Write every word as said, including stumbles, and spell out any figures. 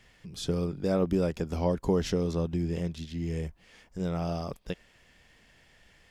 So that'll be like at the hardcore shows, I'll do the N G G A. And then I'll think